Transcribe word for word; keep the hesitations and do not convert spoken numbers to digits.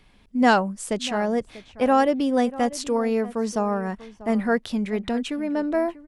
No, said Charlotte. It ought to be like that story of Rosara and her kindred, don't you remember?